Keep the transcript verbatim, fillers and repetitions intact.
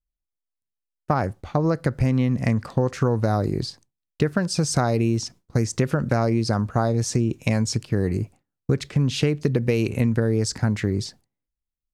Five, public opinion and cultural values. Different societies place different values on privacy and security, which can shape the debate in various countries.